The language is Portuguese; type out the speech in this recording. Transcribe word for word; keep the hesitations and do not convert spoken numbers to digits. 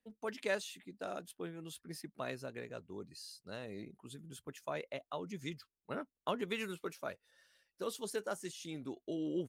um podcast que está disponível nos principais agregadores, né? Inclusive no Spotify é áudio e vídeo, né? Áudio e vídeo no Spotify. Então, se você está assistindo ou